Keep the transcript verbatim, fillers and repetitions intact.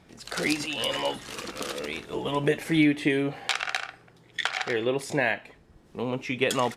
These crazy animals. I'll eat a little bit for you two. Here, a little snack. I don't want you getting all